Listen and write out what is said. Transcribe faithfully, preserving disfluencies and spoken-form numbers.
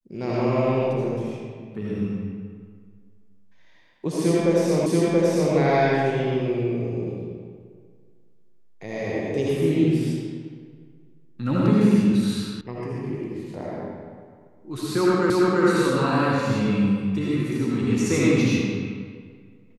Não, não todos. Pena. O seu, perso seu personagem é, tem filhos? Não tem filhos. Não tem filhos, tá. O seu, seu personagem teve filme recente?